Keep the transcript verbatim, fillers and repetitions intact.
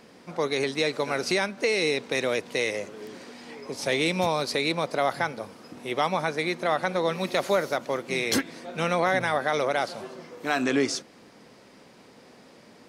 Porque es el Día del Comerciante, pero este, seguimos, seguimos trabajando y vamos a seguir trabajando con mucha fuerza porque no nos van a bajar los brazos. Grande, Luis.